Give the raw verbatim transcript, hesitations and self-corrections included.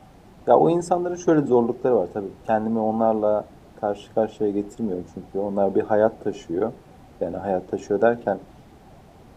Ya o insanların şöyle zorlukları var tabii. Kendimi onlarla karşı karşıya getirmiyorum çünkü onlar bir hayat taşıyor. Yani hayat taşıyor derken